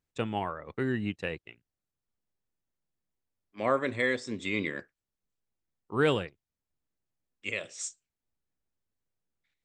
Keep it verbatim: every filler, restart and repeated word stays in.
tomorrow, who are you taking? Marvin Harrison Junior Really? Yes.